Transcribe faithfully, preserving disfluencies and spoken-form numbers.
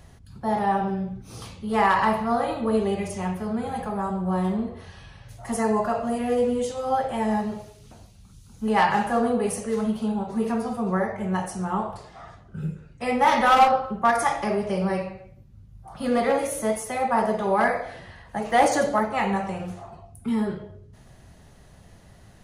But um, yeah, I'm rolling way later today. I'm filming like around one because I woke up later than usual. And yeah, I'm filming basically when he came home. He comes home from work and lets him out. And that dog barks at everything. Like, he literally sits there by the door like this, just barking at nothing. And